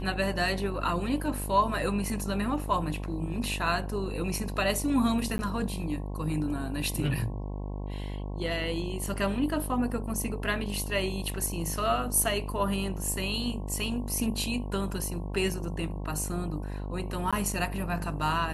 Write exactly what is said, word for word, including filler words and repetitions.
Na verdade, eu- a única forma, eu me sinto da mesma forma, tipo, muito chato. Eu me sinto parece um hamster na rodinha, correndo na, na esteira. Uhum. E aí, só que a única forma que eu consigo pra me distrair, tipo assim, só sair correndo sem, sem sentir tanto assim o peso do tempo passando, ou então, ai, será que já vai acabar?